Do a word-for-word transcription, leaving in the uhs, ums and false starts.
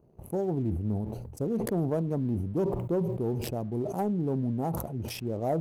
לחפור ולבנות, צריך כמובן גם לבדוק טוב טוב שהבולען לא מונח על שייריו